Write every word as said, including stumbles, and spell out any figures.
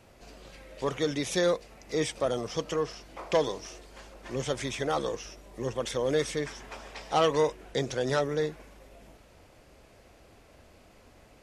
Porque el Liceo es para nosotros, todos, los aficionados, los barceloneses, algo entrañable,